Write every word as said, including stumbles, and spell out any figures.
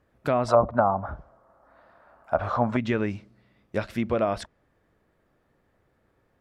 kázal k nám, abychom viděli, jak vypadá